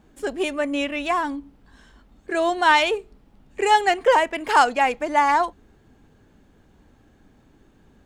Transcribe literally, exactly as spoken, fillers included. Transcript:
สือพิมพ์วันนี้หรือยังรู้ไหมเรื่องนั้นกลายเป็นข่าวใหญ่ไปแล้ว